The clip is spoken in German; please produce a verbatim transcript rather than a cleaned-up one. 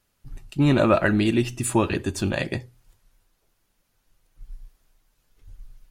Gingen aber allmählich die Vorräte zu Neige.